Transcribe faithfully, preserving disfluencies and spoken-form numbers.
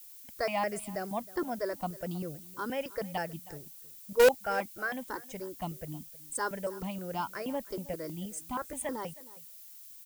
ತಯಾರಿಸಿದ ಮೊಟ್ಟಮೊದಲ ಕಂಪನಿಯು ಅಮೆರಿಕದ್ದಾಗಿತ್ತು. ಗೋ-ಕಾರ್ಟ್ ಮ್ಯಾನುಫ್ಯಾಕ್ಚರಿಂಗ್ ಕಂಪನಿ ಸಾವಿರದ ಒಂಬೈನೂರ ಐವತ್ತೆಂಟರಲ್ಲಿ ಸ್ಥಾಪಿಸಲಾಯಿತು.